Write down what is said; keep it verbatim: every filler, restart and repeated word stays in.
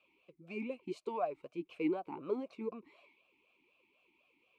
vilde historier for de kvinder, der er med i klubben.